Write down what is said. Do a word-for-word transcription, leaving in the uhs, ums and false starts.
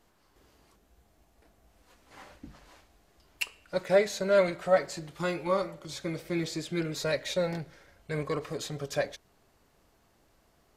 Okay, so now we've corrected the paintwork, we're just going to finish this middle section, then we've got to put some protection.